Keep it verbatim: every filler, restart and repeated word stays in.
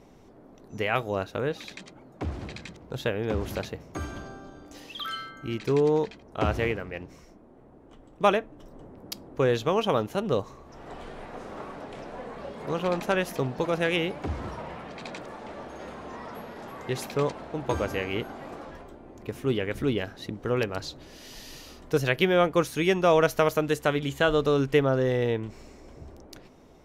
de agua, ¿sabes? No sé, a mí me gusta así. Y tú hacia aquí también. Vale. Pues vamos avanzando. Vamos a avanzar esto un poco hacia aquí. Y esto un poco hacia aquí. Que fluya, que fluya, sin problemas. Entonces aquí me van construyendo. Ahora está bastante estabilizado todo el tema de...